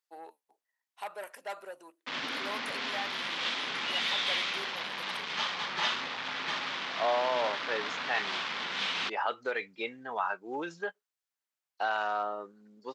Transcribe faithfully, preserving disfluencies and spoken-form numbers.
حبرا كدبرة دول اللي هو كأن يعني بيحضر الجبنة اه طيب استني، بيحضر الجن وعجوز. آم، بص